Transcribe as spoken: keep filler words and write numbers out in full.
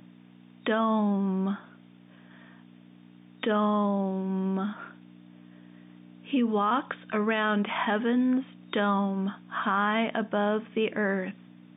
dome, dome. He walks around heaven's dome high above the earth.